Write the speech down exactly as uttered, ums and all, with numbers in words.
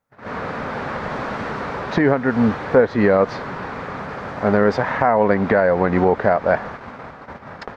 two hundred thirty yards, and there is a howling gale when you walk out there.